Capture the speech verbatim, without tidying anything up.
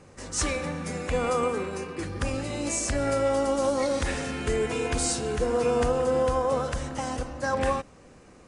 싱그러운 그 미소 눈이 부시도록 아름다워